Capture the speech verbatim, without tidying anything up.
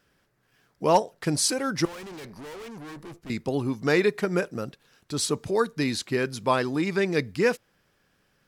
Well, consider joining a growing group of people who've made a commitment to support these kids by leaving a gift